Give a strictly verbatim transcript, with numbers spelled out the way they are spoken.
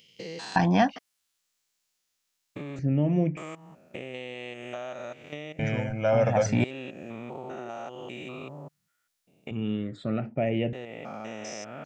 España. No mucho. Eh, la verdad. Sí. Y son las paellas de